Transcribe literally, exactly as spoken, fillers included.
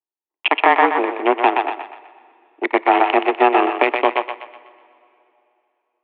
Check back with new content. You could find content on Facebook,